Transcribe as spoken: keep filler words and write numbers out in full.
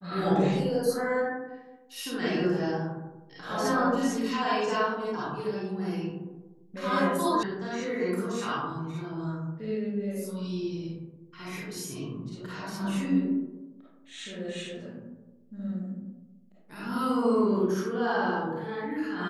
我们这个村儿是没有的，好像之前开了一家，后面倒闭了，因为他没人。做着，但是人口少嘛，你知道吗？对对对。所以还是不行，就开不下去。嗯，是的，是的。嗯。然后除了我看日韩。